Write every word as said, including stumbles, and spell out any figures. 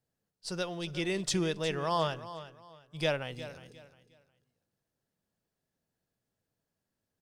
so that when we get into it later on, you got an idea.